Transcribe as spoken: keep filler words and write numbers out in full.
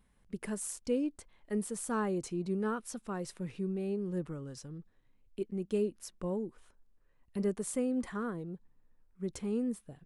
Because state and society do not suffice for humane liberalism, it negates both, and at the same time retains them.